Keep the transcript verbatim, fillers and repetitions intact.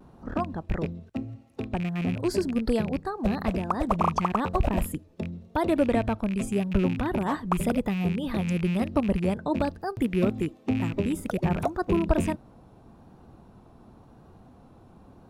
rongga perut. Penanganan usus buntu yang utama adalah dengan cara operasi. Pada beberapa kondisi yang belum parah, bisa ditangani hanya dengan pemberian obat antibiotik, tapi sekitar empat puluh persen